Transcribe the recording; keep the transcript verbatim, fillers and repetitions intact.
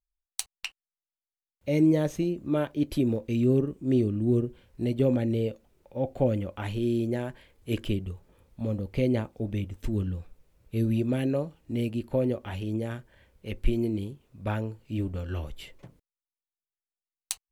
En nyasi ma itimo e yor miyo luor ne joma ne okonyo ahinya e kedo mondo Kenya obed thuolo. E wi mano, ne gikonyo ahinya e pinyni bang' yudo loch.